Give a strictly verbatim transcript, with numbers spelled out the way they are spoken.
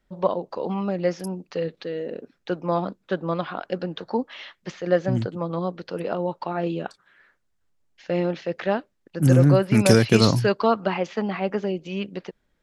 كأب أو كأم لازم ت- ت- تضمن تضمنوا حق بنتكم، بس لازم مم. تضمنوها بطريقة واقعية. فاهم الفكرة؟ للدرجة دي مم. كده كده مفيش آه. ثقة. بحس ان حاجة زي دي